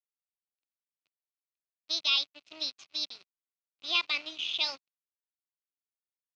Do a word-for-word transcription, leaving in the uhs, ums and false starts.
Hey guys, it's me, Tweety. We have a new show.